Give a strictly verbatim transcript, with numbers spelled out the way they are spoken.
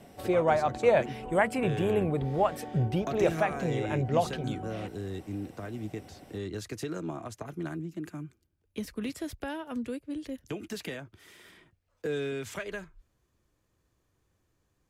fear right up here. You're actually dealing with what's deeply affecting you and blocking you. En dejlig weekend. Jeg skal tillade mig at starte min egen weekend, Karen. Jeg skulle lige til at spørge, om du ikke ville det. Jo, det skal jeg. Øh, fredag